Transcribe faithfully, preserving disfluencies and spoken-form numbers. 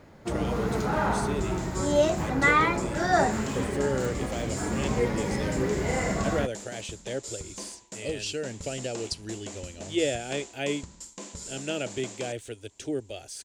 Travel to another city. Yes, mine good. Prefer if I have a friend who lives there, I'd rather crash at their place. And, oh, sure, and find out what's really going on. Yeah, I, I, I'm not a big guy for the tour bus